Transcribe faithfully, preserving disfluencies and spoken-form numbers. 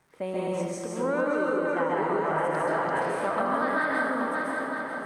things through that.